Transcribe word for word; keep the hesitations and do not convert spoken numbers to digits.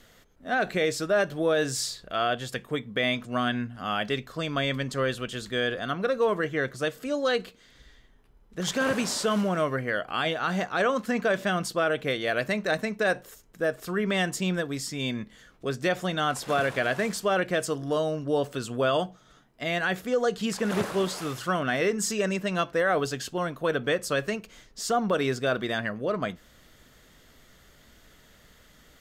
Okay, so that was uh, just a quick bank run. Uh, I did clean my inventories, which is good. And I'm going to go over here because I feel like there's got to be someone over here. I, I I don't think I found Splattercat yet. I think I think that that three-man team that we've seen was definitely not Splattercat. I think Splattercat's a lone wolf as well. And I feel like he's going to be close to the throne. I didn't see anything up there. I was exploring quite a bit, so I think somebody has got to be down here. What am I...